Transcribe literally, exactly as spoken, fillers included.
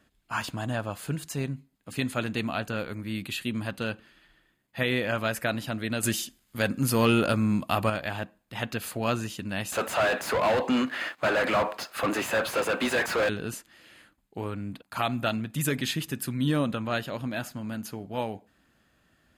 ah, ich meine, er war fünfzehn, auf jeden Fall in dem Alter irgendwie geschrieben hätte, hey, er weiß gar nicht, an wen er sich wenden soll, ähm, aber er hat, hätte vor, sich in nächster Zeit zu outen, weil er glaubt von sich selbst, dass er bisexuell ist. Und kam dann mit dieser Geschichte zu mir und dann war ich auch im ersten Moment so, wow,